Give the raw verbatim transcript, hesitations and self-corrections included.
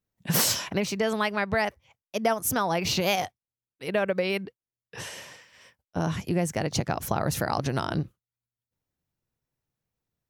And if she doesn't like my breath, it don't smell like shit. You know what I mean? Uh, you guys got to check out Flowers for Algernon.